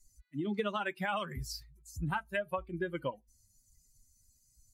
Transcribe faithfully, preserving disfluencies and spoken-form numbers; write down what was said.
and you don't get a lot of calories. It's not that fucking difficult.